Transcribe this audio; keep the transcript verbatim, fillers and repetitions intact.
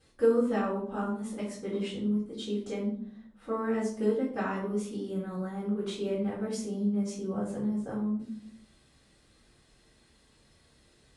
Go thou upon this expedition with the chieftain, for as good a guide was he in a land which he had never seen as he was in his own.